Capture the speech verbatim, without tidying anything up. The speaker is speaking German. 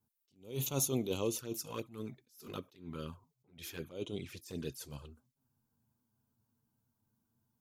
Die Neufassung der Haushaltsordnung ist unabdingbar, um die Verwaltung effizienter zu machen.